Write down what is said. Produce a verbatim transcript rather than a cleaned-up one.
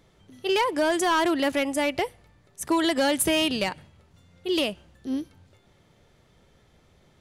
ഇല്ല ഗേൾസ് ആരും ഇല്ല ഫ്രണ്ട്സ് ആയിട്ട് സ്കൂളിൽ ഗേൾസേ ഇല്ല ഇല്ലേ